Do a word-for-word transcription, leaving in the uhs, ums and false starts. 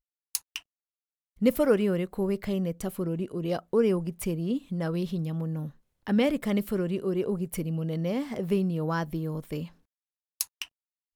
Nĩ bũrũri ũrĩkũ wĩkaine ta bũrũri ũrĩa ũrĩ ũgitĩri na wĩ hinya mũno? Amerika nĩ bũrũri ũrĩ ũgitĩri mũnene thĩinĩ wa thĩ yothe.